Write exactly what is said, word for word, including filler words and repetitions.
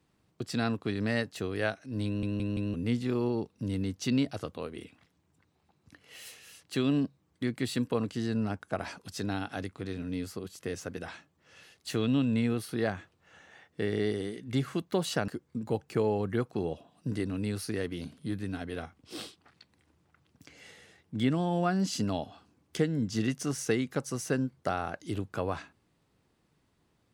うちなぬく夢昼夜にじゅうににちにあたとび中琉球新報の記事の中からうちなありくりのニュースを打ちてさびだ中のニュースや、えー、リフト社ご協力をでのニュースやびんゆでなびら宜野湾市の県自立生活センターイルカは